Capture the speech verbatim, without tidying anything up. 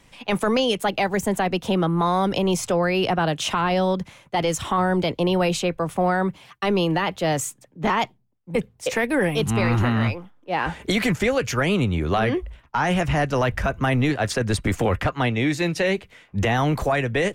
And for me, it's like ever since I became a mom, any story about a child that is harmed in any way, shape, or form, I mean, that just, that... It's triggering. It's very mm-hmm. triggering, yeah. You can feel it draining you. Like, mm-hmm. I have had to, like, cut my news, I've said this before, cut my news intake down quite a bit